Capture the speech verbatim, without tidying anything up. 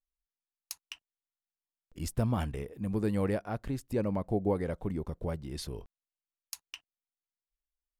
Easter Monday nĩ mũthenya ũrĩa akristiano makũngũagĩra kũriũka kwa Jesũ.